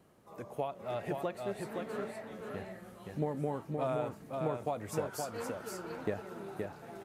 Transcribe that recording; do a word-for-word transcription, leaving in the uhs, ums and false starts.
The quad, uh, hip flexors? Uh, hip flexors? Yeah. yeah. More, more, more, uh, more, uh, more quadriceps. More quadriceps. Yeah, yeah.